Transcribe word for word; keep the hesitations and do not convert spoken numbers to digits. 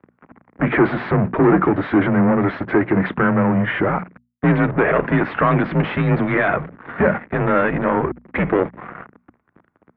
Because of some political decision, they wanted us to take an experimental use shot. These are the healthiest, strongest machines we have. Yeah. In the, you know, people